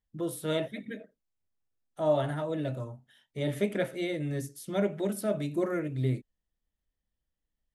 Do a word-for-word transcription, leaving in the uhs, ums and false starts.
بص، هي الفكره. اه انا هقول لك اهو. هي الفكره في ايه؟ ان استثمار البورصه بيجر رجليك.